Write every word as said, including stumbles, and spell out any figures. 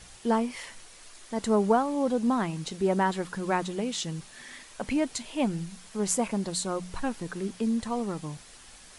Life, that to a well-ordered mind should be a matter of congratulation, appeared to him, for a second or so, perfectly intolerable.